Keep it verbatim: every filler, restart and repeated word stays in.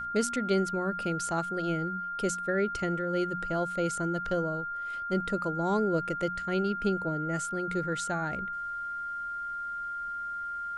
Mister Dinsmore came softly in, kissed very tenderly the pale face on the pillow, then took a long look at the tiny pink one nestling to her side.